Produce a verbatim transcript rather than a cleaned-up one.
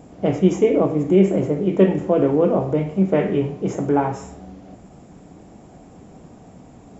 As he said of his days as an intern before the world of banking fell in, it's a blast.